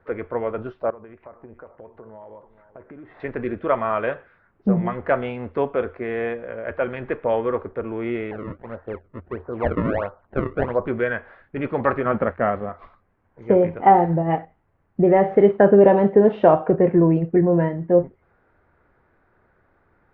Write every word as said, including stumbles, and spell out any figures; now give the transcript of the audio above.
che provo ad aggiustarlo, devi farti un cappotto nuovo. Anche lui si sente addirittura male, c'è un mancamento perché eh, è talmente povero che per lui come se, se, se, guarda, se non va più bene, devi comprarti un'altra casa. Sì, eh beh, deve essere stato veramente uno shock per lui in quel momento.